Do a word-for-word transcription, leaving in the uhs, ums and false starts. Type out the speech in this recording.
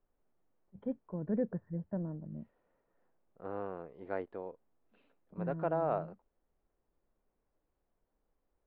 結構努力する人なんだね。うん、意外と。まあ、だかうん。ら、